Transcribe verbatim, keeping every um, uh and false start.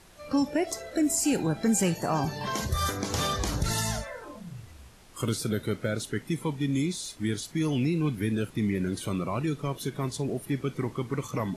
pulpit punt co punt za. Christelike perspektief op die nuus weerspieël nie noodwendig die menings van Radio Kaapse Kansel of die betrokke program